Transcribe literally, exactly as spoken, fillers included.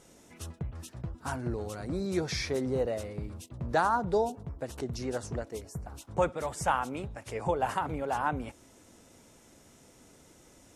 Allora, io sceglierei Dado perché gira sulla testa, poi però Sami perché o la ami o la ami.